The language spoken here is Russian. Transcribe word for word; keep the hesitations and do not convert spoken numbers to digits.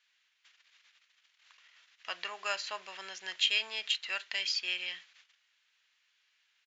подруга особого назначения четвертая серия